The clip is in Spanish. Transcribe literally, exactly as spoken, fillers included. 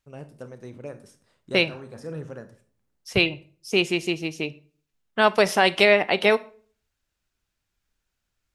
personajes totalmente diferentes y hasta Sí, ubicaciones diferentes. sí, sí, sí, sí, sí, sí. No, pues hay que, hay que